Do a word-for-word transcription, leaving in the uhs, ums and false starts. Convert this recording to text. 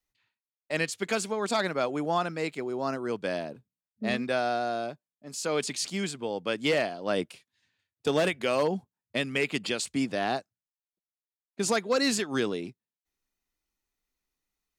And it's because of what we're talking about. We want to make it. We want it real bad. Mm-hmm. And uh, and so it's excusable. But yeah, like to let it go and make it just be that. Because like, what is it really?